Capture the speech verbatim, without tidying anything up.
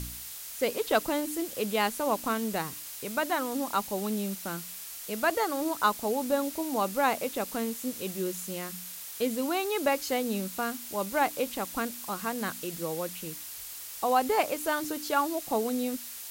Se itwa kwansin aduasa wɔ kwan do a, ibada no ho akɔwo nyimfa. Ibada no ho akɔwo benkum wɔ bra itwa kwansin aduosia. Ezi wenyi bɛkyerɛ nyimfa wɔ bra itwa kwan ɔha na aduowɔtwe. Ɔwɔ dɛ esan so kyia ho kɔwo nyimfa